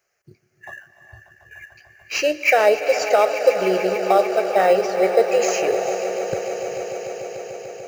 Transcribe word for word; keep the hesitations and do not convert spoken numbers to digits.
She tried to stop the bleeding of her thighs with a tissue.